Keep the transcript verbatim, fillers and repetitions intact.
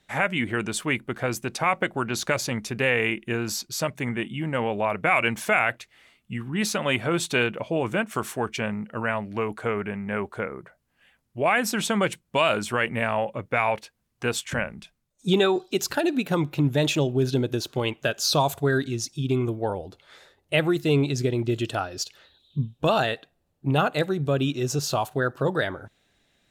have you here this week because the topic we're discussing today is something that you know a lot about. In fact, you recently hosted a whole event for Fortune around low code and no code. Why is there so much buzz right now about this trend? You know, it's kind of become conventional wisdom at this point that software is eating the world. Everything is getting digitized, but not everybody is a software programmer.